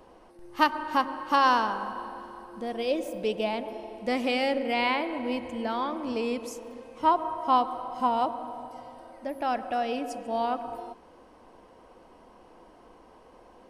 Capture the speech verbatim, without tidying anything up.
Ha ha ha! The race began. The hare ran with long leaps. Hop, hop, hop. The tortoise walked.